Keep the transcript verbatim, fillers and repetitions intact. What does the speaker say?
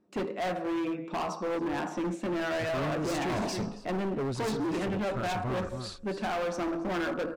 did every possible massing scenario again. And then, of course, we ended up back with the towers on the corner, but